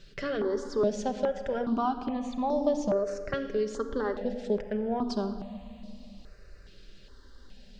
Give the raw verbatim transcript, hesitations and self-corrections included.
Colonists were suffered to embark in a small vessel scantily supplied with food and water.